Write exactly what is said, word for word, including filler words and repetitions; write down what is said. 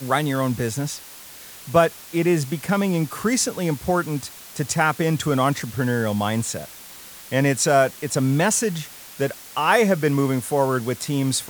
run your own business. But it is becoming increasingly important to tap into an entrepreneurial mindset. And it's a, it's a message that I have been moving forward with teams